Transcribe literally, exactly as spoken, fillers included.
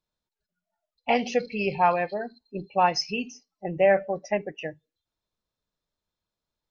Entropy, however, implies heat and therefore temperature.